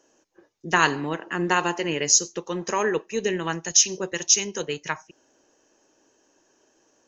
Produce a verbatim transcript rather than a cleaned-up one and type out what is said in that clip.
Dalmor andava a tenere sotto controllo più del novantacinque per cento dei traffici.